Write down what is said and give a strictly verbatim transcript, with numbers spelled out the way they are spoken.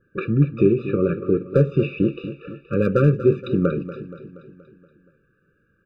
muté sur la côte Pacifique à la base d'Esquimalt.